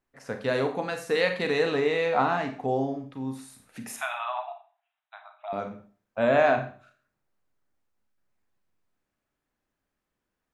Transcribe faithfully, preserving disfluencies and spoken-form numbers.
Que aí eu comecei a querer ler, ai, contos, ficção, sabe? É,